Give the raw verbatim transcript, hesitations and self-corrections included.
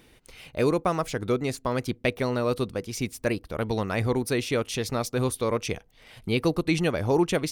Európa má však dodnes v pamäti pekelné leto dvetisíctri, ktoré bolo najhorúcejšie od šestnásteho storočia. Niekoľkotyžňové horúčavy